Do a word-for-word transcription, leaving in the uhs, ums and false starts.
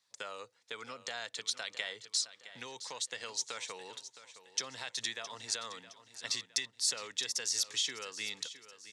Though they would not dare touch that gate, nor cross the hill's threshold. John had to do that on his own, and he did so just as his pursuer leaned